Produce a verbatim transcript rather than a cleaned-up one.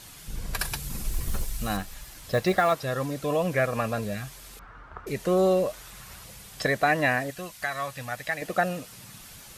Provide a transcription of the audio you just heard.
Nah, jadi kalau jarum itu longgar teman-teman ya, itu ceritanya itu kalau dimatikan itu kan